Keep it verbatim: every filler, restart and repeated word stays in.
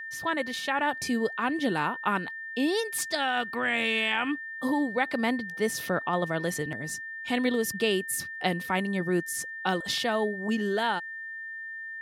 Just wanted to shout out to Angela on Instagram, who recommended this for all of our listeners. Henry Louis Gates and Finding Your Roots, a show we love.